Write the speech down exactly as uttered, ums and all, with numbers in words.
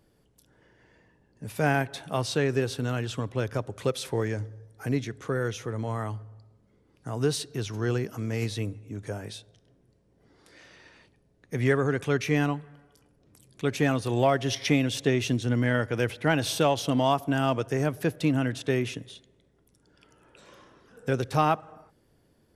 In fact, I'll say this, and then I just want to play a couple clips for you. I need your prayers for tomorrow. Now, this is really amazing, you guys. Have you ever heard of Clear Channel? Clear Channel is the largest chain of stations in America. They're trying to sell some off now, but they have fifteen hundred stations. They're the top